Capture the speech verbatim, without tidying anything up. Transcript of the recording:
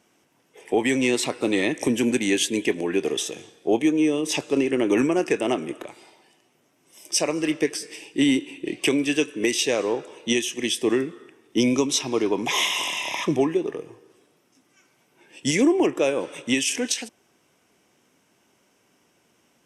오병이어 사건에 군중들이 예수님께 몰려들었어요. 오병이어 사건이 일어나기 얼마나 대단합니까? 사람들이 백, 이 경제적 메시아로 예수 그리스도를 임금 삼으려고 막 몰려들어요. 이유는 뭘까요? 예수를 찾